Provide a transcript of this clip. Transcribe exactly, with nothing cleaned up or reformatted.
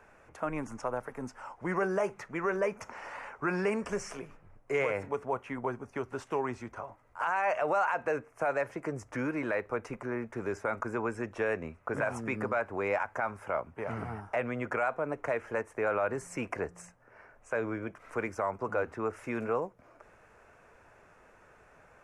Tonians and South Africans, we relate. We relate relentlessly yeah. with, with what you with, with your, the stories you tell. I well, uh, the South Africans do relate particularly to this one because it was a journey. Because mm. I speak about where I come from, yeah. Mm. and when you grow up on the Cape Flats, there are a lot of secrets. So we would, for example, go to a funeral.